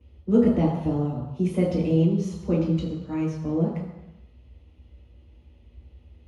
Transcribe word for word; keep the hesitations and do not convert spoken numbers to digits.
"Look at that fellow," he said to Ames, pointing to the prize bullock.